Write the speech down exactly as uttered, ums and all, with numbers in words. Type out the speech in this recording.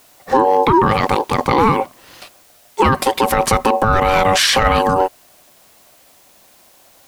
Hunden då helt enkelt, eller hur? Jag tycker faktiskt att det bara är att köra igång.